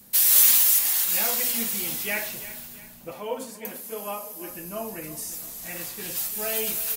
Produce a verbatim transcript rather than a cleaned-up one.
Now we're going to use the injection. The hose is going to fill up with the no rinse, and it's going to spray